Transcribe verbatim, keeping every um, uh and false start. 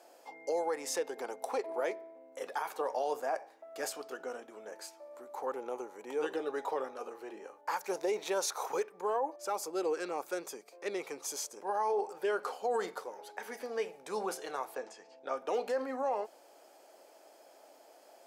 already said they're gonna quit, right? And after all that, guess what they're gonna do next? Record another video? They're gonna record another video. After they just quit, bro? Sounds a little inauthentic and inconsistent. Bro, they're Corey clones. Everything they do is inauthentic. Now, don't get me wrong.